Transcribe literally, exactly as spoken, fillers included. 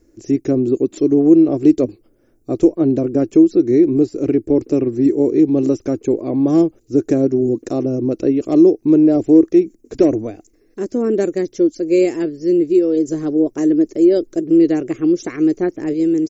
ሲከም ዝቅጽሉውን አፍሊጦም አቶ አንዳርጋቸው ጽጌ ምስ ሪፖርተር ቪኦኤ መለስካቸው አማሃ ዘካዱ ቃለ መጠይቃሎ ምን ያፈርቂ ክተርባያ አቶ አንዳርጋቸው ጽጌ አብዝን ቪኦኤ ዘሃቡ ቃለ መጠይቅ ቅድሚ ዳርጋ ሓሙሽተ ዓመታት ኣብ የመን